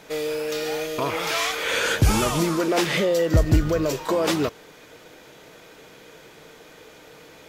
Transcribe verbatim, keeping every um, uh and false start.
Uh, love me when I'm here, love me when I'm gone.